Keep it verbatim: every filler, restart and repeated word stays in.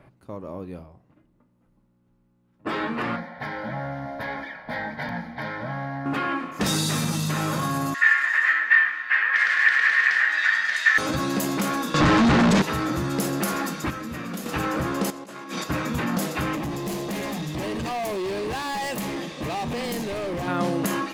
call to all y'all. Around,